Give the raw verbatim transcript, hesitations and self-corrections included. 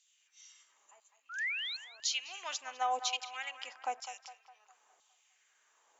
Чему можно научить маленьких котят?